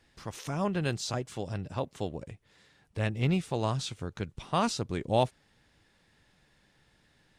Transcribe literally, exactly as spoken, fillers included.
profound and insightful and helpful way than any philosopher could possibly offer.